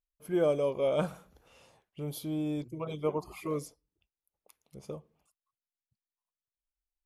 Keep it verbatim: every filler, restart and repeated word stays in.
Plus alors euh, je me suis tourné vers autre chose. C'est ça?